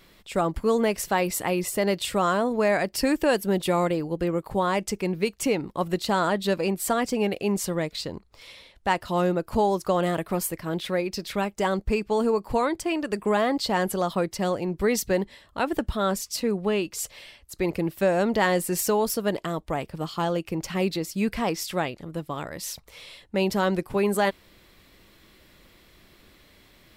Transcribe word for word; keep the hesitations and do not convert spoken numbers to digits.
Trump will next face a Senate trial where a two-thirds majority will be required to convict him of the charge of inciting an insurrection. Back home, a call's gone out across the country to track down people who were quarantined at the Grand Chancellor Hotel in Brisbane over the past two weeks. It's been confirmed as the source of an outbreak of the highly contagious U K strain of the virus. Meantime, the Queensland